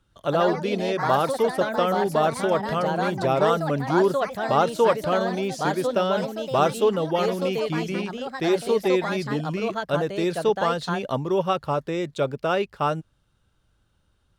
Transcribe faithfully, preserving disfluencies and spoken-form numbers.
અલાઉદ્દીને બારસો સત્તાણું બારસો અઠ્ઠાણુંની જારાન મંજૂર, બારસો અઠ્ઠાણુંની સિવિસ્તાન, બારસો નવ્વાણુંની કીલી, તેરસો તેરની દિલ્હી અને તેરસો પાંચની અમરોહા ખાતે ચગતાઈ ખાન